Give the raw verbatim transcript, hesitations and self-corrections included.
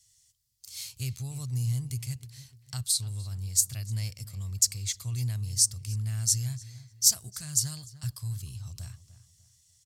Jej pôvodný handicap, absolvovanie strednej ekonomickej školy namiesto gymnázia, sa ukázal ako výhoda.